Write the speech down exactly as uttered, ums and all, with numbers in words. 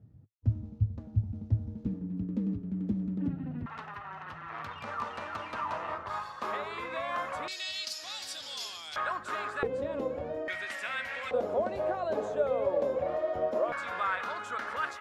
Don't change that channel, because it's time for the Corny Collins Show. Brought to you by Ultra Clutch